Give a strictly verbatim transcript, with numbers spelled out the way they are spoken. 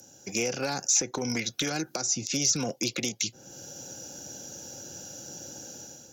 La guerra se convirtió al pacifismo y criticó